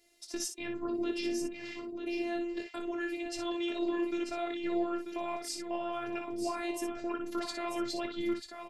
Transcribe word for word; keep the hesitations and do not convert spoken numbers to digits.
to Stanford Religion, and I'm wondering if you can tell me a little bit about your thoughts on why it's important for scholars like you